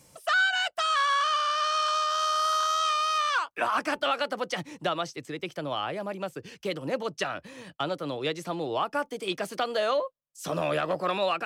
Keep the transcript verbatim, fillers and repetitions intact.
分かった分かった坊ちゃん、騙して連れてきたのは謝りますけどね。坊ちゃん、あなたの親父さんも分かってて行かせたんだよ。その親心も分か